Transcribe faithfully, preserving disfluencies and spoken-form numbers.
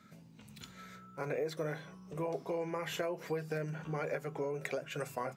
And it is going to go, go on my shelf with um, my ever-growing collection of five